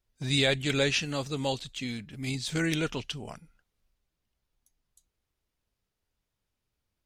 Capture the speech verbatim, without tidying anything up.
The adulation of the multitude means very little to one.